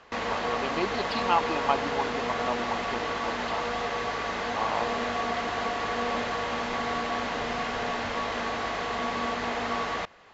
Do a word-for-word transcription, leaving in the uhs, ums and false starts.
There may be a team out there that might be wanting to give up a number one pick for the time. Um,